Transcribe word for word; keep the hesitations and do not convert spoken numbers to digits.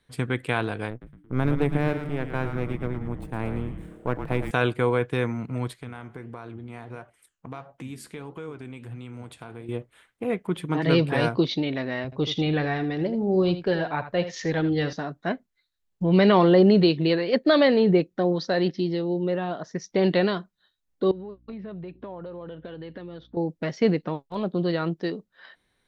मूछे पे क्या लगाए। मैंने देखा यार कि आकाश भाई की कभी मूछें आई नहीं। वो अट्ठाईस साल के हो गए थे, मूछ के नाम पे एक बाल भी नहीं आया था। अब आप तीस के हो गए हो, इतनी घनी मूछ आ गई है। ये कुछ अरे मतलब भाई क्या। कुछ नहीं लगाया, कुछ नहीं लगाया मैंने। वो एक आता है, एक सिरम जैसा आता है, वो मैंने ऑनलाइन ही देख लिया था। इतना मैं नहीं देखता हूँ वो सारी चीजें, वो मेरा असिस्टेंट है ना, तो वो ही सब देखता हूँ, ऑर्डर ऑर्डर कर देता है, मैं उसको पैसे देता हूँ ना, तुम तो जानते हो।